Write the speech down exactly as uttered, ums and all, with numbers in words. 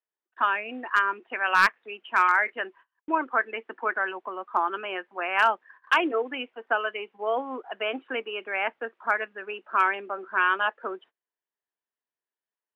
town um, to relax, recharge, and more importantly, support our local economy as well. I know these facilities will eventually be addressed as part of the Repowering Buncrana project.